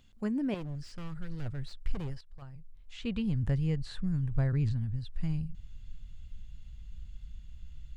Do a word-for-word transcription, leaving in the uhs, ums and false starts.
When the maiden saw her lover's piteous plight, she deemed that he had swooned by reason of his pain.